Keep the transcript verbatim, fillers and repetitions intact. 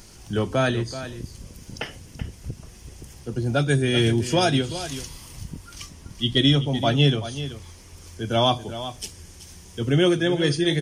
locales, representantes de usuarios y queridos compañeros de trabajo. Lo primero que tenemos que decir es que